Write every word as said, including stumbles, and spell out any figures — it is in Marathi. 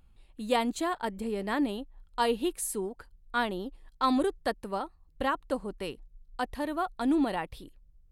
यांच्या अध्ययनाने ऐहिक सुख आणि अमृततत्व प्राप्त होते अथर्व अनु मराठी